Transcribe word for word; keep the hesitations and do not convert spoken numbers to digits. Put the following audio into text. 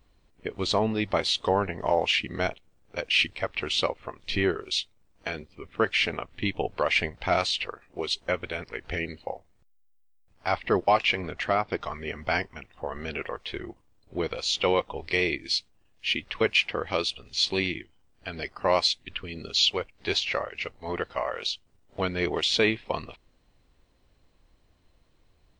It was only by scorning all she met that she kept herself from tears, and the friction of people brushing past her was evidently painful. After watching the traffic on the Embankment for a minute or two, with a stoical gaze, she twitched her husband's sleeve, and they crossed between the swift discharge of motor cars. When they were safe on the